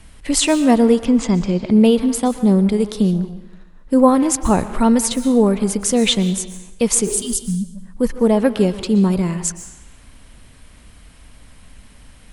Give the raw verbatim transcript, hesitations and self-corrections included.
Tristram readily consented and made himself known to the king, who on his part promised to reward his exertions, if successful, with whatever gift he might ask.